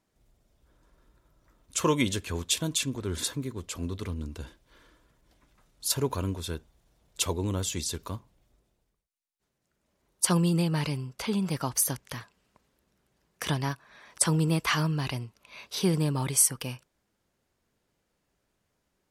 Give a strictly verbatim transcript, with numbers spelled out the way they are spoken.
초록이 이제 겨우 친한 친구들 생기고 정도 들었는데 새로 가는 곳에 적응은 할 수 있을까? 정민의 말은 틀린 데가 없었다. 그러나 정민의 다음 말은 희은의 머릿속에